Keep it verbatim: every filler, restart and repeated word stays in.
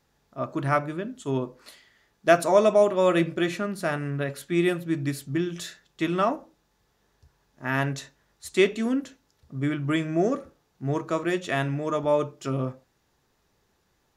uh, could have given. So that's all about our impressions and experience with this build till now. And stay tuned. We will bring more, more coverage and more about uh,